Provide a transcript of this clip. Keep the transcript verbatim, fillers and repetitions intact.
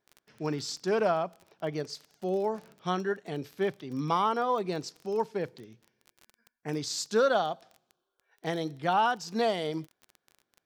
when he stood up against four hundred fifty, mono against four hundred fifty, and he stood up, and in God's name,